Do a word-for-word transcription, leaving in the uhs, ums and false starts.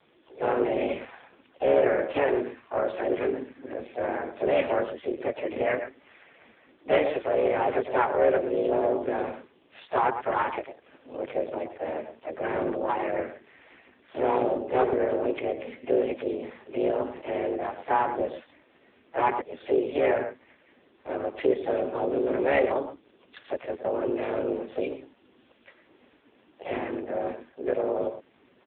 on a eight or ten horse engine, this, uh, it's an eight horse you see pictured here. Basically, I just got rid of the old uh, stock bracket, which is like the, the ground wire, small governor linkage doohickey deal, and uh, found this bracket you see here of a piece of aluminum angle, such as the one down in the sea, and uh, little